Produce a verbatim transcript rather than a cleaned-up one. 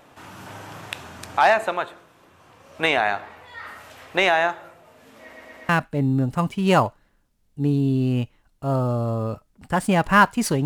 आया समझ नहीं आया नहीं आयाเป็นเมืองท่องเที่ยวมีเอ่อทัศนียภาพที่สวย